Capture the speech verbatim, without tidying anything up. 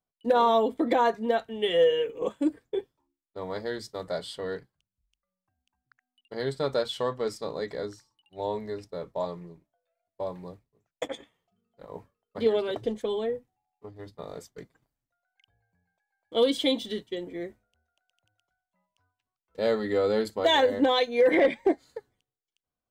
No, forgot, no, no. No, my hair's not that short. My hair's not that short, but it's not like as long as that bottom, bottom left one. No. Do you want a controller? My hair's not that big. Always change it to ginger. There we go, there's my that hair. That is not your hair.